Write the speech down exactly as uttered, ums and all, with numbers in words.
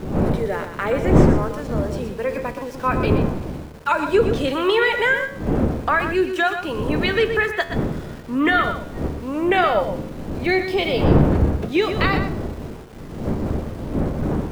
Dude, uh, Isaac Cervantes Valencia, you better get back in this car and... Are you kidding me right now? Are you joking? He really pressed the... No. No. You're kidding. You act...